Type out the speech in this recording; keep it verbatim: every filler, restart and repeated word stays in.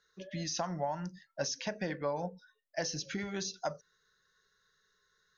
be someone as capable as his previous